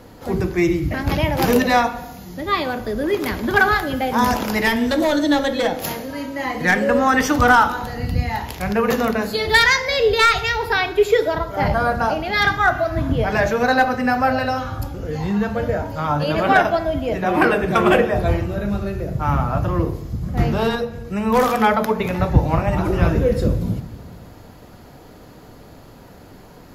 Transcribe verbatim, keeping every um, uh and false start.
കൂട്ടുപ്പേരി രണ്ട് മോന് തിന്നാൻ പറ്റില്ല. രണ്ട് മോന് ഷുഗറാ. കണ്ടുപിടി നോട്ടെ. അല്ല ഷുഗർ അല്ല അപ്പൊ തിന്നാൻ പാടില്ലല്ലോ. ആ അത്രേ ഉള്ളൂ. ഇത് നിങ്ങൾ കൂടെ കണ്ടാട്ട പൊട്ടിക്കണ്ടപ്പോ ഓണം കഴിഞ്ഞിട്ട്